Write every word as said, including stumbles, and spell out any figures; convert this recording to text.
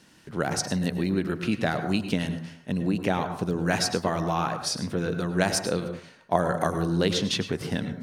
rest, and that we would repeat that week in and week out for the rest of our lives and for the, the rest of our, our relationship with him.